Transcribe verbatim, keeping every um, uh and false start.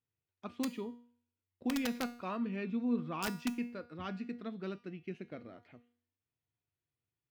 अब सोचो, कोई ऐसा काम है जो वो राज्य की तर, राज्य की तरफ गलत तरीके से कर रहा था,